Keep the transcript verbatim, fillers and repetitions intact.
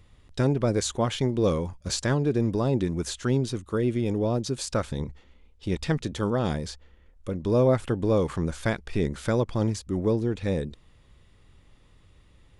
Stunned by the squashing blow, astounded and blinded with streams of gravy and wads of stuffing, he attempted to rise, but blow after blow from the fat pig fell upon his bewildered head.